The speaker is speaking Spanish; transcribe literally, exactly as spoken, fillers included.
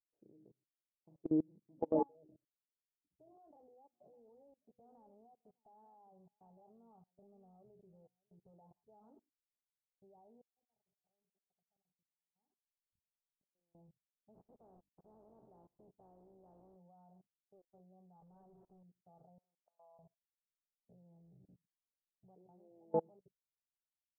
así un poco de... Sí, en realidad eh, voy a visitar a una amiga que está en Salerno haciendo una doble titu- titulación y ahí eh, no sé si hay alguna playita ahí, algún lugar. Estoy viendo Amalfi, Sorrento, eh, bueno, también está la